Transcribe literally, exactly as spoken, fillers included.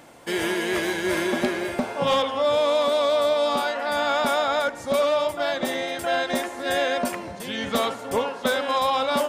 Although I had so many, many sins, Jesus took them all away.